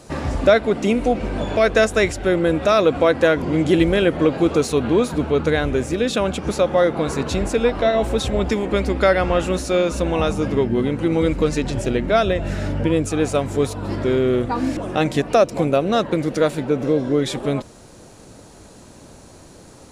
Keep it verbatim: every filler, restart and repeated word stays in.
Dar cu timpul, partea asta experimentală, partea în ghilimele plăcută s-a dus după trei ani de zile și au început să apară consecințele, care au fost și motivul pentru care am ajuns să, să mă las de droguri. În primul rând, consecințe legale. Bineînțeles, am fost uh, anchetat, condamnat pentru trafic de droguri și pentru